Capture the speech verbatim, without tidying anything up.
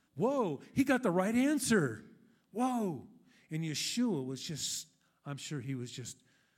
Whoa, he got the right answer. Whoa. And Yeshua was just, I'm sure he was just